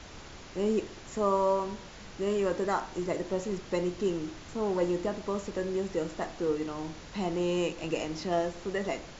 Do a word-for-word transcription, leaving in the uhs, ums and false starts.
then you, so then it will turn out it's like the person is panicking. So when you tell people certain news, they'll start to you know panic and get anxious. So that's like